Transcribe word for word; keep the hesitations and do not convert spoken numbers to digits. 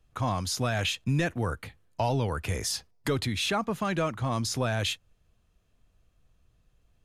com slash network, all lowercase. Go to shopify.com slash